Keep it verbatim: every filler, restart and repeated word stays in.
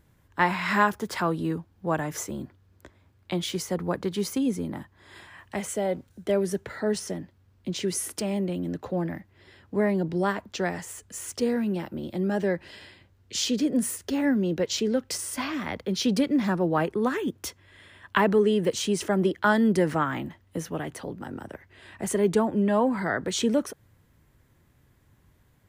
I have to tell you what I've seen. And she said, what did you see, Zena? I said, there was a person, and she was standing in the corner, wearing a black dress, staring at me. And Mother, she didn't scare me, but she looked sad, and she didn't have a white light. I believe that she's from the undivine, is what I told my mother. I said, I don't know her, but she looks